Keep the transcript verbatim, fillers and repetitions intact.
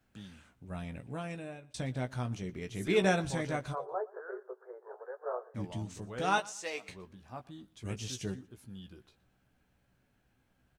Ryan at Ryan at Adam Sank dot com, J B at J B at Adam Sank dot com. You do, for God's sake, we'll be happy to register if needed.